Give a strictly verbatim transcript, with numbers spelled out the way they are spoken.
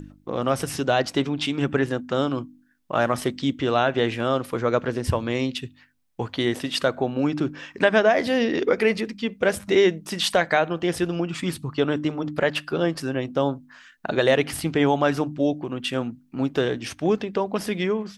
A nossa cidade teve um time representando a nossa equipe lá, viajando, foi jogar presencialmente, porque se destacou muito. E, na verdade, eu acredito que para se ter se destacado não tenha sido muito difícil, porque não tem muito praticantes, né? Então, a galera que se empenhou mais um pouco, não tinha muita disputa, então conseguiu